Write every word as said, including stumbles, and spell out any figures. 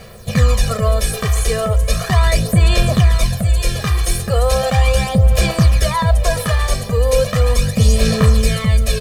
Ну просто все, уходи, скоро я тебя позабуду, и меня не